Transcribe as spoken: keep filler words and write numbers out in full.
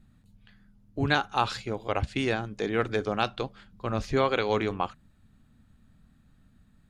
Una hagiografía anterior de Donato conoció a Gregorio Magno.